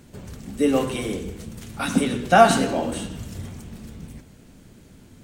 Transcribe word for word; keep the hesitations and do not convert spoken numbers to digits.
de lo que acertásemos